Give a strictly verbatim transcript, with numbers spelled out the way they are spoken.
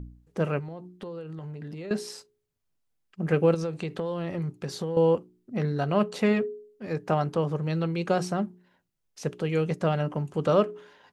terremoto del dos mil diez. Recuerdo que todo empezó en la noche, estaban todos durmiendo en mi casa, excepto yo que estaba en el computador,